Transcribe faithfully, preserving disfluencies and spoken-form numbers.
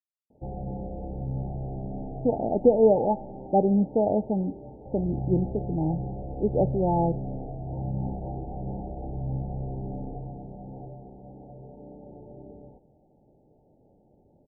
Og derudover var det en historie, som, som hjemte til mig. Ikke? Altså, jeg...